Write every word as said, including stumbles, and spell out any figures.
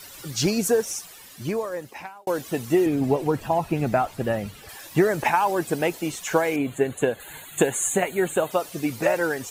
Jesus, you are empowered to do what we're talking about today. You're empowered to make these trades and to, to set yourself up to be better and